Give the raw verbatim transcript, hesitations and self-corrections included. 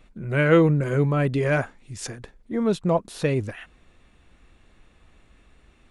"No, no, my dear," he said, "you must not say that.